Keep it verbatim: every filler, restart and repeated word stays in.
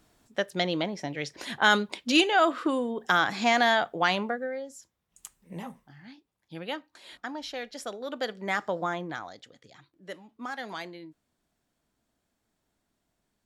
That's many, many centuries. Um, do you know who uh, Hannah Weinberger is? No. All right. Here we go. I'm going to share just a little bit of Napa wine knowledge with you. The modern wine